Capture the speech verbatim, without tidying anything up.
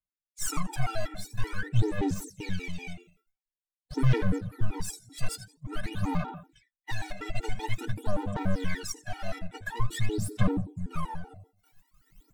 Sometimes there is a player who's just running hard, and the problem is that the coaches don't know